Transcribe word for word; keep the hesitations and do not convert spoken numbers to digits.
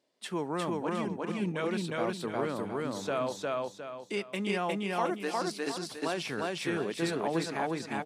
to a room. To a what room. Do you, what do you notice, do you notice about, about the room? room? So, so, so, it, and you know, and you know, part of this, part of this is pleasure, pleasure too. It doesn't always always have